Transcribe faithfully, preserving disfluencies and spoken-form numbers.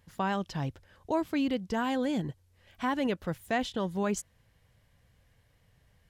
file type, or for you to dial in. Having a professional voice